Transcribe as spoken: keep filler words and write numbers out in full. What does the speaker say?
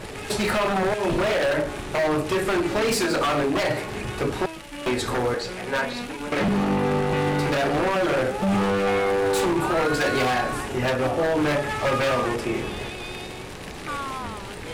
become more aware of different places on the neck to play these chords and not just to that one or two chords that you have. You have the whole neck available to you.